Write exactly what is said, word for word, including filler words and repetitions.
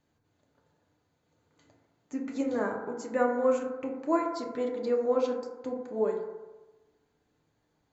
ты пьяна у тебя может тупой теперь где может тупой